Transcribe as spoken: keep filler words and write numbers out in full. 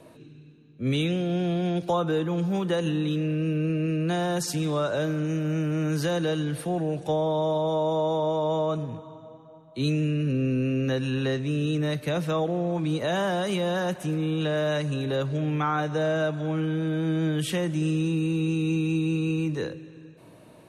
من قبل هدى للناس وأنزل الفرقان إن الذين كفروا بآيات الله لهم عذاب شديد